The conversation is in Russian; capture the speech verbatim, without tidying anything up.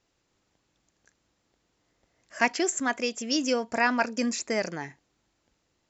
хочу смотреть видео про моргенштерна